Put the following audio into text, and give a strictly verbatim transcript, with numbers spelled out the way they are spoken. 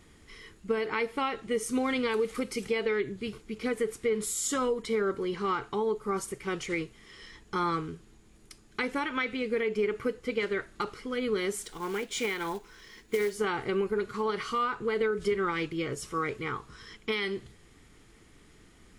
But I thought this morning I would put together, be, because it's been so terribly hot all across the country, um, I thought it might be a good idea to put together a playlist on my channel. There's, uh, and we're going to call it Hot Weather Dinner Ideas for right now. And